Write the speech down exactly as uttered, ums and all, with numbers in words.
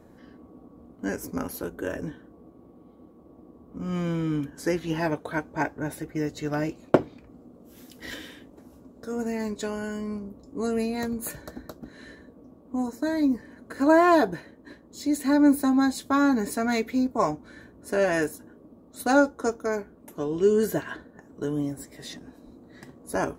That smells so good. Mmm. So if you have a crock pot recipe that you like, go there and join Luann's whole thing. Collab. She's having so much fun and so many people. So it's Slow Cooker Palooza at Luann's Kitchen. So